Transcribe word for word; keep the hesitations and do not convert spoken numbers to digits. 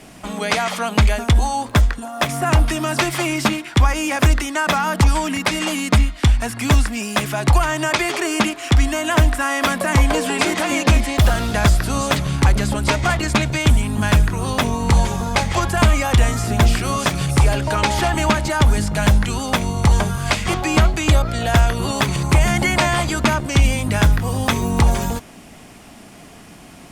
Where you from, girl? Ooh, something must be fishy. Why everything about you, little little? Excuse me if I go and I be greedy. Been a long time and time is really tight. Get it understood. I just want your body sleeping in my room. Put on your dancing shoes. Girl, come show me what your waist can do. It be up, be up, loud. Can't deny you got me in that mood.